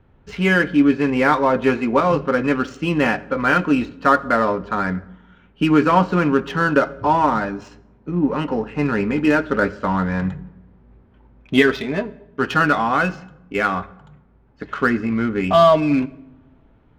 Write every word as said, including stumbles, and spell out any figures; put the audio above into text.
Here he was in the Outlaw Josie Wells, but I've never seen that. But my uncle used to talk about it all the time. He was also in Return to Oz. Ooh, Uncle Henry. Maybe that's what I saw him in. You ever seen that? Return to Oz? Yeah. It's a crazy movie. Um,